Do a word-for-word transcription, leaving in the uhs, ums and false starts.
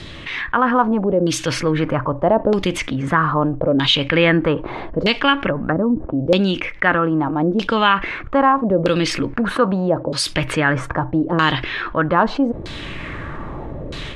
Ale hlavně bude místo sloužit jako terapeutický záhon pro naše klienty, řekla pro Berounský deník Karolína Mandíková, která v Dobromyslu působí jako specialistka P R. O další